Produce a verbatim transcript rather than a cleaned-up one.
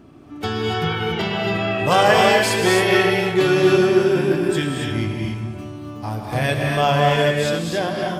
Life's been good to me. I've had my ups and downs.